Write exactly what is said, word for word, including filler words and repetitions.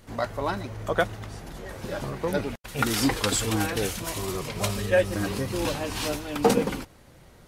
back for landing. Okay. Yeah, no problem.